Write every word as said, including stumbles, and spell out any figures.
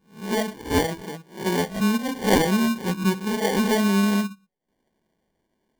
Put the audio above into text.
Als erstes Verlassen Unternehmen und mittlere Unternehmen.